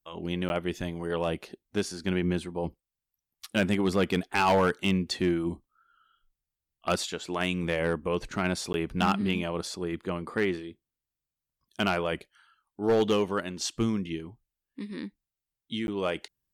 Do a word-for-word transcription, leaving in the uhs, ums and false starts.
we knew everything. We were like, this is going to be miserable. And I think it was like an hour into us just laying there, both trying to sleep, not mm-hmm. being able to sleep, going crazy. And I like rolled over and spooned you. Mm-hmm. You like